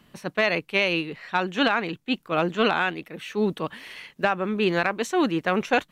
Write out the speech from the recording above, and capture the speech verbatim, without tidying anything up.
sapere che Al Giolani, il piccolo Al Giolani, cresciuto da bambino in Arabia Saudita, a un certo